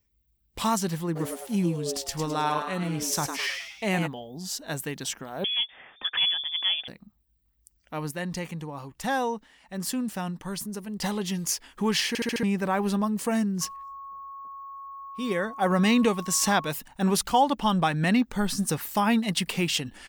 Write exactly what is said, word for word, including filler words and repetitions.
positively refused to allow any such animals, as they described. I was then taken to a hotel, and soon found persons of intelligence who assured me that I was among friends. Here I remained over the Sabbath, and was called upon by many persons of fine education